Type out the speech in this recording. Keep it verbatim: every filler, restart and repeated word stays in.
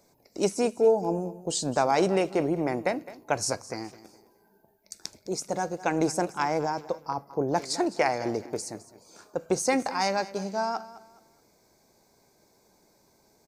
इसी को हम कुछ दवाई लेके भी मेंटेन कर सकते हैं। इस तरह के कंडीशन आएगा तो आपको लक्षण क्या आएगा लेग पेशेंट, तो पेशेंट आएगा कहेगा